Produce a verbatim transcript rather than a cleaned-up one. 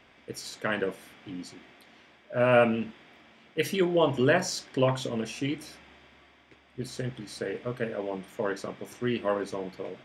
It's kind of easy. Um, if you want less clocks on a sheet, you simply say, okay, I want, for example, three horizontal